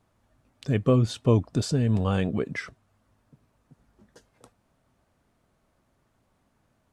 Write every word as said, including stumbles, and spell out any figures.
They both spoke the same language.